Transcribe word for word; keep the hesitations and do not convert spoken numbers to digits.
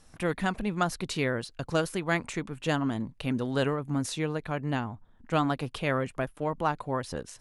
After a company of musketeers, a closely ranked troop of gentlemen, came the litter of Monsieur le Cardinal, drawn like a carriage by four black horses.